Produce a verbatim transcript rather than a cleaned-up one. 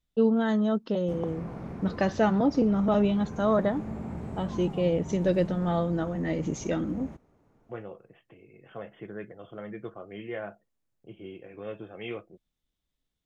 un año que nos casamos y nos va bien hasta ahora, así que siento que he tomado una buena decisión, ¿no? Bueno, este, déjame decirte que no solamente tu familia y algunos de tus amigos,